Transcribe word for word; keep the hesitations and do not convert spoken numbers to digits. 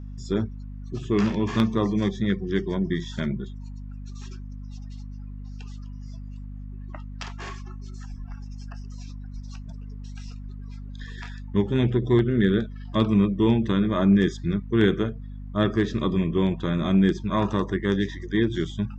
ise bu sorunu ortadan kaldırmak için yapılacak olan bir işlemdir. Nokta nokta koyduğum yere adını, doğum tarihini ve anne ismini, buraya da arkadaşın adını, doğum tarihini, anne ismini alt alta gelecek şekilde yazıyorsun.